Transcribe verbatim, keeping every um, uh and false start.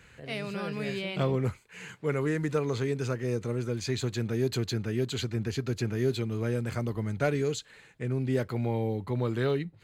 Eh, uno, muy bien. Ah, bueno. bueno, voy a invitar a los oyentes a que a través del seis ochenta y ocho, ochenta y ocho, setenta y siete ochenta y ocho nos vayan dejando comentarios en un día como, como el de hoy.